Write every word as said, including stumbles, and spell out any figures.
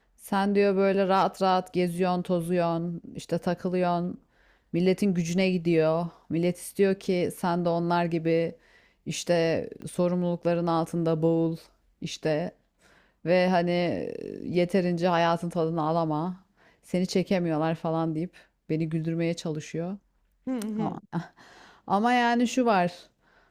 Sen diyor böyle rahat rahat geziyorsun, tozuyorsun, işte takılıyorsun. Milletin gücüne gidiyor. Millet istiyor ki sen de onlar gibi işte sorumlulukların altında boğul işte ve hani yeterince hayatın tadını alama. Seni çekemiyorlar falan deyip beni güldürmeye çalışıyor. Hı hı. Ama, ama yani şu var.